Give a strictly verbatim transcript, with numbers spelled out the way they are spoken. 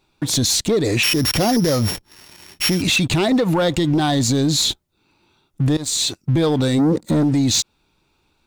It's a skittish. It's kind of, she, she kind of recognizes this building and these